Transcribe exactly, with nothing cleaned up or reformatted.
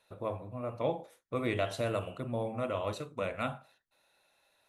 Của ông cũng rất là tốt, bởi vì đạp xe là một cái môn nó đòi hỏi sức bền á.